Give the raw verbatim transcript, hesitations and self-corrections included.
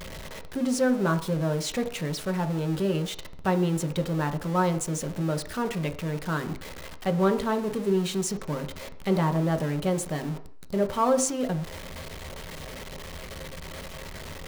who deserved Machiavelli's strictures for having engaged, by means of diplomatic alliances of the most contradictory kind, at one time with the Venetian support, and at another against them, in a policy of